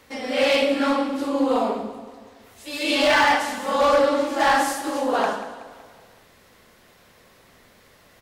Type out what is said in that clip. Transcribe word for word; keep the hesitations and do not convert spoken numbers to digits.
Regnum tuum, fiat voluntas tua.